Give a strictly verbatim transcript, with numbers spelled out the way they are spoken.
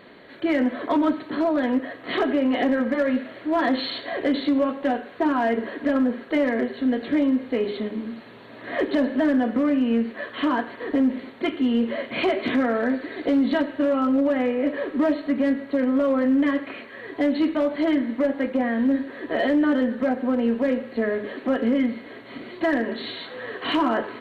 skin almost pulling, tugging at her very flesh as she walked outside down the stairs from the train station. Just then a breeze, hot and sticky, hit her in just the wrong way, brushed against her lower neck, and she felt his breath again, and not his breath when he raped her, but his stench, hot